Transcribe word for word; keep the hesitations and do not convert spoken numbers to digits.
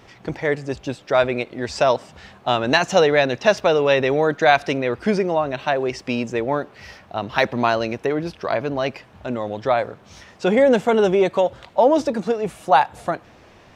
compared to just driving it yourself. Um, and that's how they ran their tests, by the way. They weren't drafting, they were cruising along at highway speeds, they weren't um, hypermiling it, they were just driving like a normal driver. So here in the front of the vehicle, almost a completely flat front